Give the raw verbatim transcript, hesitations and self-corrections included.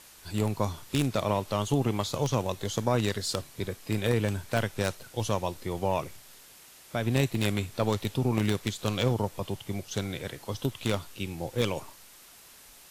jonka pinta-alaltaan suurimmassa osavaltiossa Bayerissa pidettiin eilen tärkeät osavaltiovaalit. Päivi Neitiniemi tavoitti Turun yliopiston Eurooppa-tutkimuksen erikoistutkija Kimmo Elon.